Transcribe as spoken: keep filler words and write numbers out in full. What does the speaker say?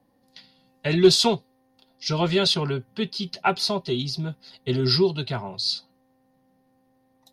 Elles le sont. Je reviens sur le petit absentéisme et le jour de carence.